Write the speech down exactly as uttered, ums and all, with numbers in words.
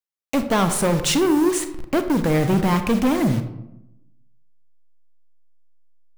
If thou so choose, it will bear thee back again.